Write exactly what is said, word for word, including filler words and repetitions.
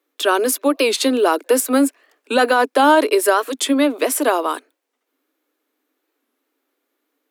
Transportation لاگتس منٛز لگاتار اضافہٕ چھ مےٚ ویسراوان۔